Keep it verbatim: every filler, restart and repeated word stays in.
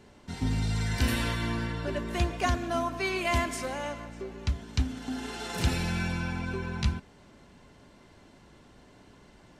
But I think I know the answer.